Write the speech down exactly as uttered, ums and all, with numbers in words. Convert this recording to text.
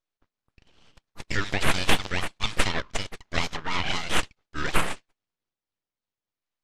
Conversation was interrupted by the warehouse roof.